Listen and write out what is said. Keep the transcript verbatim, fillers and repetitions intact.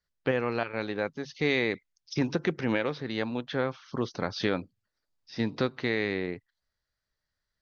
pero la realidad es que siento que primero sería mucha frustración. Siento que